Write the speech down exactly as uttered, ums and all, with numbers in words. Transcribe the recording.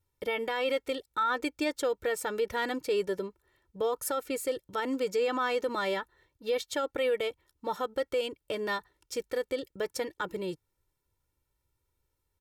രണ്ടായിരത്തിൽ ആദിത്യ ചോപ്ര സംവിധാനം ചെയ്തതും ബോക്സ്-ഓഫീസിൽ വൻവിജയമായതുമായ യഷ് ചോപ്രയുടെ മൊഹബ്ബതേൻ എന്ന ചിത്രത്തിൽ ബച്ചൻ അഭിനയിച്ചു.